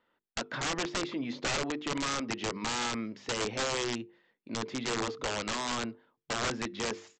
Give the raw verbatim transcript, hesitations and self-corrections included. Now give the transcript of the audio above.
a conversation you started with your mom? Did your mom say, hey, you know, T J, what's going on? Or was it just